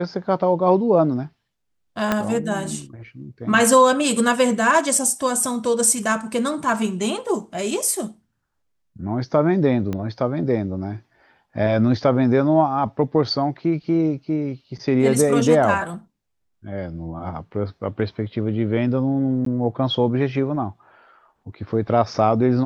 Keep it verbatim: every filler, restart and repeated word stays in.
ser catalogar do ano, né? Ah, Então, verdade. a gente não tem. Mas, ô amigo, na verdade, essa situação toda se dá porque não tá vendendo? É isso? Não está vendendo, não está vendendo, né? É, não está vendendo a proporção que, que, que, que seria Eles ide- ideal. projetaram. É, no- a, pers- a perspectiva de venda não, não alcançou o objetivo, não. O que foi traçado, eles não